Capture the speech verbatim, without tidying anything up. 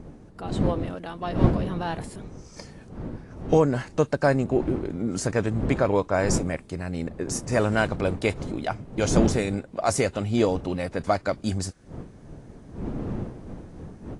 huomioidaan vai onko ihan väärässä? On. Totta kai, niin kuin sä käytit pikaruokaa esimerkkinä, niin siellä on aika paljon ketjuja, joissa usein asiat on hioutuneet, että vaikka ihmiset